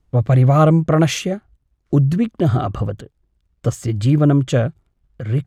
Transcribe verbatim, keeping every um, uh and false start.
स्वपरिवारं प्रणश्य उद्विग्नः अभवत्, तस्य जीवनं च रिक्तम्।